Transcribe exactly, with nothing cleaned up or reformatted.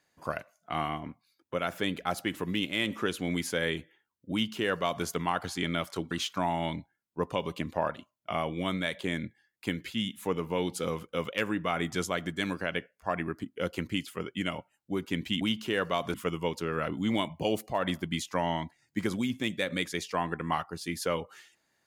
Democrat. Um, but I think I speak for me and Chris when we say we care about this democracy enough to be a strong Republican Party, uh, one that can compete for the votes of of everybody, just like the Democratic Party repeat, uh, competes for the, you know, would compete. We care about this for the votes of everybody. We want both parties to be strong because we think that makes a stronger democracy. So